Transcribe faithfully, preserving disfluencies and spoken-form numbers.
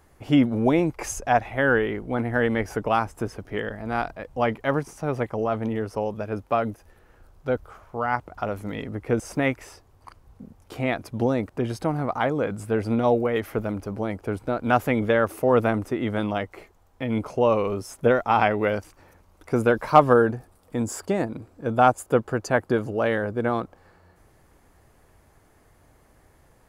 he winks at Harry when Harry makes the glass disappear. And that, like, ever since I was like eleven years old, that has bugged the crap out of me, because snakes can't blink. They just don't have eyelids. There's no way for them to blink. There's no, nothing there for them to even like enclose their eye with, because they're covered in skin. That's the protective layer. They don't